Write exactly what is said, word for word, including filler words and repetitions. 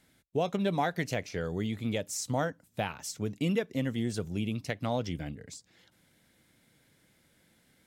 Welcome to Marketecture, where you can get smart, fast, with in-depth interviews of leading technology vendors.